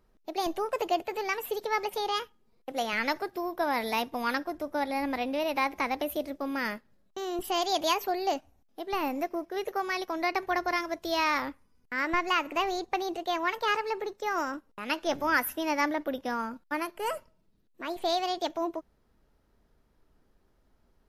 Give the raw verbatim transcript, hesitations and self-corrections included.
இப்ப என் தூக்கத்துக்கு எடுத்ததும் இல்லாம சிரிக்கவாப்ல செய்யற. இப்ப எனக்கும் தூக்கம் வரல, இப்ப உனக்கும் தூக்கம் வரல, நம்ம ரெண்டு பேரும் ஏதாவது கதை பேசிட்டு இருப்போமா? ம் சரி, எதையாவது சொல்லு. இப்ப இந்த குக்கு வித் கோமாளி கொண்டாட்டம் போட போறாங்க பத்தியா? ஆமாப்ல, அதுக்கு தான் வெயிட் பண்ணிட்டு இருக்கேன். உனக்கு யாரப்ல பிடிக்கும்? எனக்கு எப்பவும் அஸ்வினை தான்ல பிடிக்கும். உனக்கு? மை ஃபேவரட் எப்பவும்